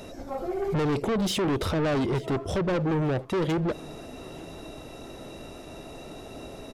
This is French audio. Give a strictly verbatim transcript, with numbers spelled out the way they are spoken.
Mais les conditions de travail étaient probablement terribles.